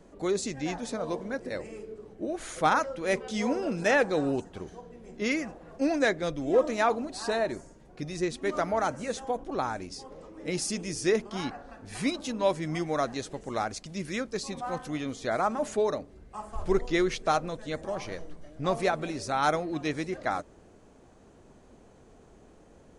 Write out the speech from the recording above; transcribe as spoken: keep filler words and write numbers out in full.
coincidir do senador Pimentel. O fato é que um nega o outro. E um negando o outro em algo muito sério, que diz respeito a moradias populares. Em se dizer que vinte e nove mil moradias populares que deveriam ter sido construídas no Ceará não foram, porque o Estado não tinha projeto. Não viabilizaram o dever de casa.